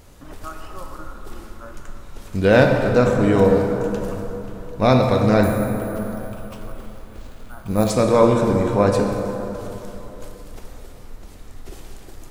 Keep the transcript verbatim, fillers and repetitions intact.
Да? Тогда хуёво. Ладно, погнали. У нас на два выхода не хватит.